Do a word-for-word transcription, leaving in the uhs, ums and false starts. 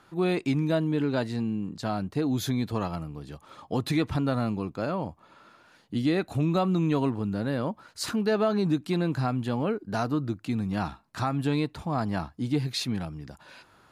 최고의 인간미를 가진 자한테 우승이 돌아가는 거죠. 어떻게 판단하는 걸까요? 이게 공감 능력을 본다네요. 상대방이 느끼는 감정을 나도 느끼느냐, 감정이 통하냐, 이게 핵심이랍니다.